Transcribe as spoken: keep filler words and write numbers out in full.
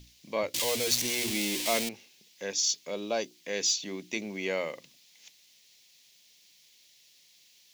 but honestly, we aren't as alike as you think we are.